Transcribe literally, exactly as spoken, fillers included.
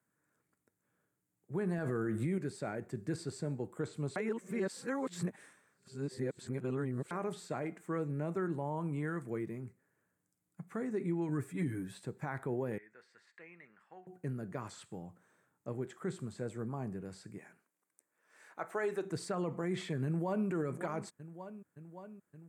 Whenever you decide to disassemble Christmas out of sight for another long year of waiting, I pray that you will refuse to pack away the sustaining hope in the gospel of which Christmas has reminded us again. I pray that the celebration and wonder of God's and one and one and